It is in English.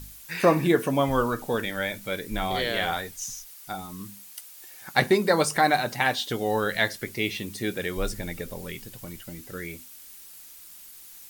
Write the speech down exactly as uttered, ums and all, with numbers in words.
from here, from when we're recording, right? But no, yeah, yeah it's. Um, I think that was kind of attached to our expectation too that it was going to get delayed to twenty twenty-three.